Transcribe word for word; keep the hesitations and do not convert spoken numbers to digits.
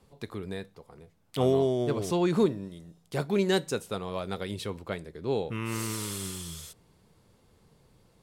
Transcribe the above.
ってくるねとかね、あのやっぱそういう風に逆になっちゃってたのがなんか印象深いんだけど、うーん